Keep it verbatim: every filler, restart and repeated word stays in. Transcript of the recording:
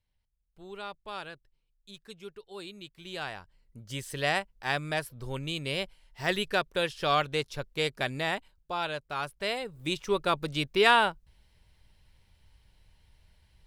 पूरा भारत इकजुट होई निकली आया जिसलै ऐम्म.ऐस्स. धोनी ने हेलीकाप्टर शॉट दे छक्के कन्नै भारत आस्तै विश्व कप जित्तेआ।